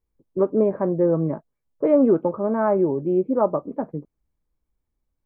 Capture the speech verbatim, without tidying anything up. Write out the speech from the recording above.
รถเมล์คันเดิมเนี่ยก็ยังอยู่ตรงข้างหน้าอยู่ดีที่เราแบบไม่ตัดสิน